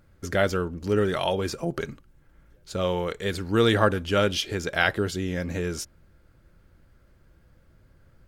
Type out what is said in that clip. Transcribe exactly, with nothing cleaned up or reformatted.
These guys are literally always open. So it's really hard to judge his accuracy and his